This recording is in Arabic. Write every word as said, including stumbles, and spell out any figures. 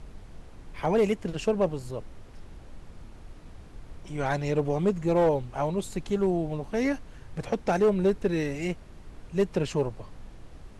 حوالي لتر شوربه بالظبط، يعني أربعمية جرام او نص كيلو ملوخيه بتحط عليهم لتر ايه، لتر شوربه.